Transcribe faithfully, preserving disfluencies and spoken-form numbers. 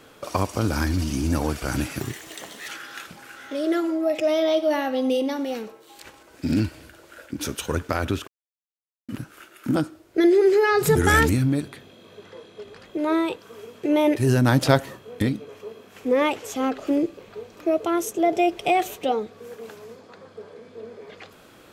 Op og lege med Lene over i børnehaven. Lene, hun vil slet ikke være veninder mere. Mm. Så tror du ikke bare, at du skal... Hvad? Men hun hører altså vil bare... Vil du have mere mælk? Nej, men... Det hedder nej tak, ikke? Nej tak, hun hører bare slet ikke efter.